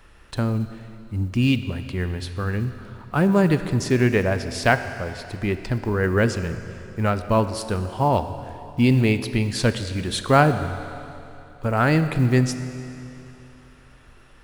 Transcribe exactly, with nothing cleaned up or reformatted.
Tone: Indeed, my dear Miss Vernon, I might have considered it as a sacrifice to be a temporary resident in Osbaldistone Hall, the inmates being such as you describe them, but I am convinced